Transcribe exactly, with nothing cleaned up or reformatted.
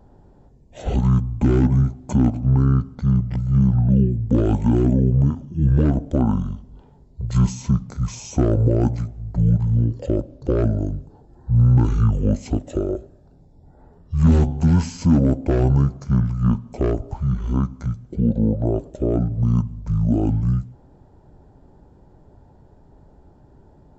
खरीदारी करने के लिए लोग बाजारों में उमड़ पड़े, जिससे कि सामाजिक दूरियों का पालन नहीं हो सका। यह दृश्य बताने के लिए काफी है कि कोरोना काल में दिवाली